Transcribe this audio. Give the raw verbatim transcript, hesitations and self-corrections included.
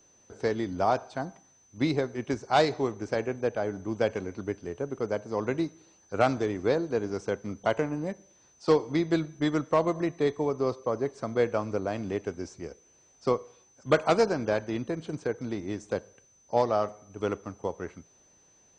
a fairly large chunk. We have, it is I who have decided that I will do that a little bit later, because that is already run very well. There is a certain pattern in it. So we will, we will probably take over those projects somewhere down the line later this year. So, but other than that, the intention certainly is that all our development cooperation